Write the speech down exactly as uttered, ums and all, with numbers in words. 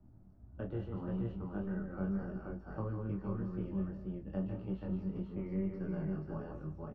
Additionally, Additionally under apartheid, colored people received educations inferior to that of white.